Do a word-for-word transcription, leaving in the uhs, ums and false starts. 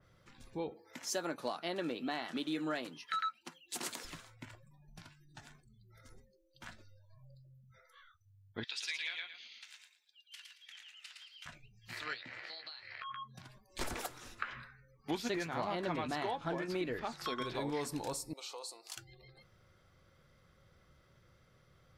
Whoa. Seven o'clock. Enemy. Man. Medium range. Wait, das Ding hier? Three. Fall back. Wo sind die Hammer? Kann man scoren? hundred meters. Fahrzeuge wird irgendwo aus dem Osten beschossen.